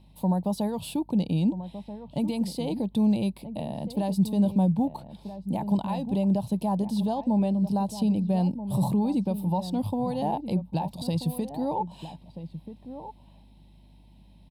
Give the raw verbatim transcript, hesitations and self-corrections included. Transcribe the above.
voor, maar ik was daar heel erg zoekende in. En ik denk zeker toen ik uh, twintig twintig mijn boek ja, kon uitbrengen, dacht ik, ja, dit is wel het moment om te laten zien, ik ben gegroeid, ik ben volwassener geworden, ik blijf nog steeds een fit girl.